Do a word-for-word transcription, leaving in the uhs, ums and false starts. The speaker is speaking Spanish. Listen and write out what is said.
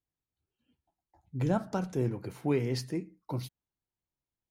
Gran parte de lo que fue este